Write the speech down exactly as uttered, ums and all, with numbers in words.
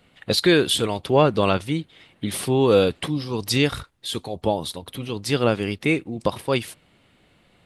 Est-ce que, selon toi, dans la vie, il faut euh, toujours dire ce qu'on pense, donc toujours dire la vérité, ou parfois il faut